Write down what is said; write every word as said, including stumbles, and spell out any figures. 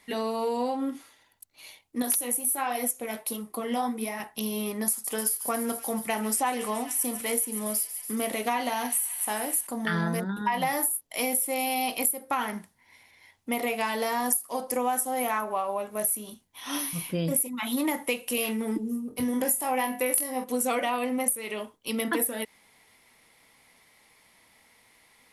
Lo, no sé si sabes, pero aquí en Colombia eh, nosotros cuando compramos algo siempre decimos, me regalas, ¿sabes? Como me Ah, regalas ese, ese pan, me regalas otro vaso de agua o algo así. ok. Pues imagínate que en un, en un restaurante se me puso bravo el mesero y me empezó a decir,